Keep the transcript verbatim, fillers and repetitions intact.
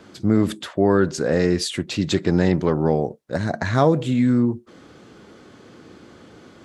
move towards a strategic enabler role. How do you